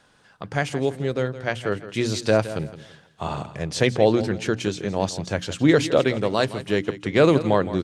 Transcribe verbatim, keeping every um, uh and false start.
I'm Pastor Wolfmueller, pastor of Jesus Deaf and, uh, and Saint Paul Lutheran Churches in Austin, Texas. We are studying the life of Jacob together with Martin Luther.